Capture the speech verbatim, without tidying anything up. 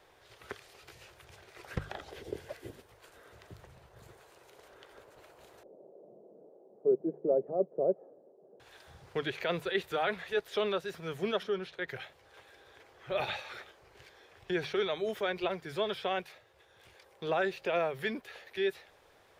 So, jetzt ist gleich Halbzeit. Und ich kann es echt sagen, jetzt schon, das ist eine wunderschöne Strecke. Hier schön am Ufer entlang, die Sonne scheint, ein leichter Wind geht.